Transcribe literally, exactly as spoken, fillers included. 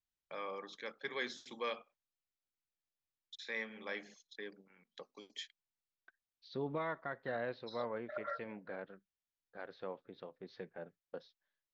और उसके बाद फिर वही सुबह सेम लाइफ, सेम सब कुछ। सुबह का क्या है, सुबह वही फिर से घर, घर से ऑफिस, ऑफिस से घर, बस।